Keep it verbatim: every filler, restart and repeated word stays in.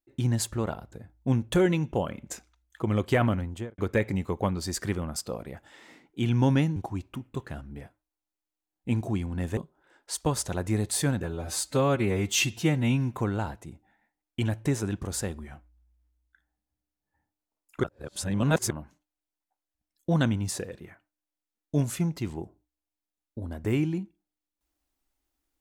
inesplorate, un turning point, come lo chiamano in gergo tecnico quando si scrive una storia, il momento in cui tutto cambia, in cui un evento sposta la direzione della storia e ci tiene incollati, in attesa del proseguio. Una miniserie, un film tivù, una daily